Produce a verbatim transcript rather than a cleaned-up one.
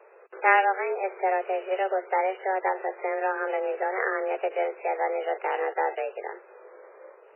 در واقع این استراتژی را گسترش دادم تا سن را هم به میزان اهمیت جنسیت و نژاد در نظر بگیرم.